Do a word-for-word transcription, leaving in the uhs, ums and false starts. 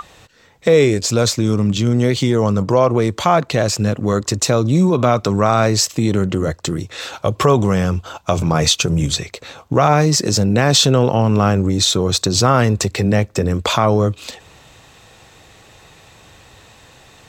Hey, it's Leslie Odom Junior here on the Broadway Podcast Network to tell you about the Rise Theater Directory, a program of Maestro Music. Rise is a national online resource designed to connect and empower